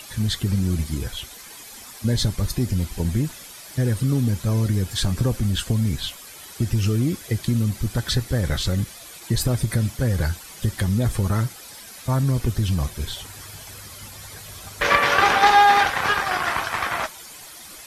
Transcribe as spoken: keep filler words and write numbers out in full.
τέχνης και δημιουργίας. Μέσα από αυτή την εκπομπή ερευνούμε τα όρια της ανθρώπινης φωνής και τη ζωή εκείνων που τα ξεπέρασαν και στάθηκαν πέρα και καμιά φορά πάνω από τις νότες.